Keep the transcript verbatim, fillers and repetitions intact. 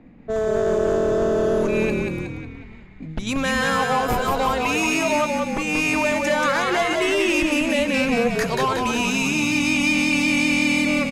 بما غفر لي ربي وجعلني من المكرمين